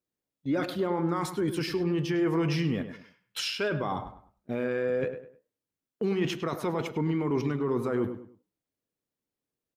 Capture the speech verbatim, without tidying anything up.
jaki ja mam nastrój i co się u mnie dzieje w rodzinie. Trzeba e, umieć pracować pomimo różnego rodzaju